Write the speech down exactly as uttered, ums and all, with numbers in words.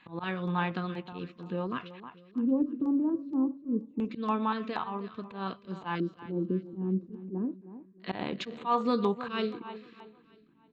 Onlardan da keyif alıyorlar. Bu açıdan biraz şanslıyız. Çünkü normalde Avrupa'da özellikle yaşayan Türkler, eee, çok fazla lokal